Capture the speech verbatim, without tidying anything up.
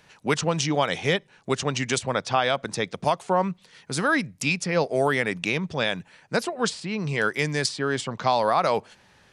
which ones you want to hit, which ones you just want to tie up and take the puck from. It was a very detail-oriented game plan. And that's what we're seeing here in this series from Colorado.